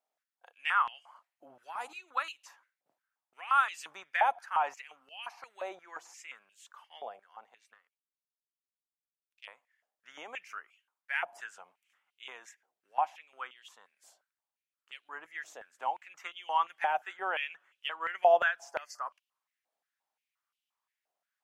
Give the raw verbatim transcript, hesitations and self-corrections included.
Now, why do you wait? Rise and be baptized and wash away your sins, calling on his name. Okay? The imagery, baptism, is washing away your sins. Get rid of your sins. Don't continue on the path that you're in. Get rid of all that stuff. Stop.